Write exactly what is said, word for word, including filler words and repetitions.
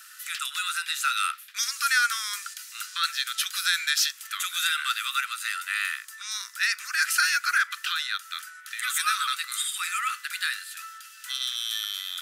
けると思いませんでしたが、もう本当にあのバンジーの直前で知った。直前まで分かりませんよね。もうえ森脇さんやからやっぱタイやったっていうわけではなく、候補いろいろあったみたいですよ。